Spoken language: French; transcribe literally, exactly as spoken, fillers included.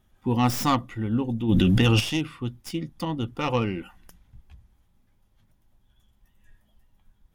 Pour un simple lourdeau de berger, faut-il tant de paroles?